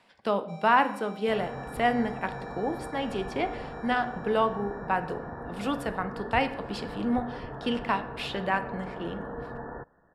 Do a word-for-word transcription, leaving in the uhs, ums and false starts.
to bardzo wiele cennych artykułów znajdziecie na blogu Badoo. Wrzucę Wam tutaj w opisie filmu kilka przydatnych linków.